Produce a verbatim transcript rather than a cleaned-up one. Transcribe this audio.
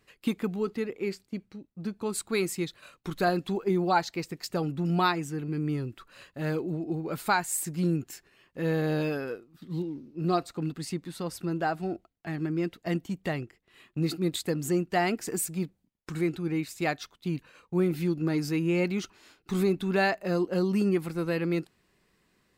que acabou a ter este tipo de consequências. Portanto, eu acho que esta questão do mais armamento, uh, o, o, a fase seguinte, uh, note-se como no princípio só se mandavam armamento anti-tanque. Neste momento estamos em tanques, a seguir porventura ir-se a discutir o envio de meios aéreos, porventura a, a linha verdadeiramente